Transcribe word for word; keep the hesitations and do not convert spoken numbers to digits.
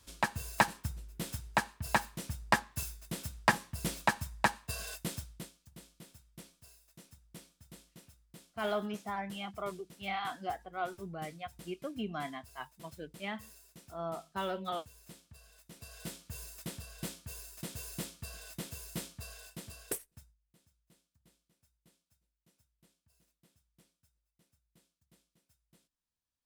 Kalau misalnya produknya nggak terlalu banyak gitu gimana, Kak? Maksudnya, eee, kalau ngel